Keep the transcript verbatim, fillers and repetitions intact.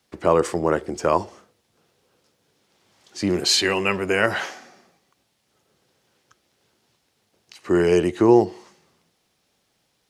propeller from what I can tell. There's even a serial number there. It's pretty cool.